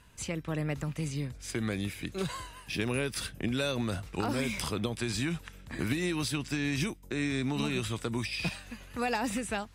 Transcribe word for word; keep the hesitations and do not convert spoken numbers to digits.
Ciel pour les mettre dans tes yeux. C'est magnifique. J'aimerais être une larme pour oh mettre oui. dans tes yeux, vivre sur tes joues et mourir mmh. sur ta bouche. Voilà, c'est ça.